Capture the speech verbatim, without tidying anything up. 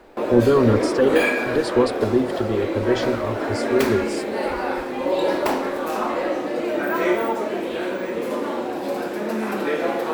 Although not stated, this was believed to be a condition of his release.